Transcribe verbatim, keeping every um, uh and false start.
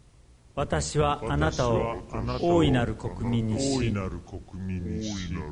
私はあなたを大いなる国民にし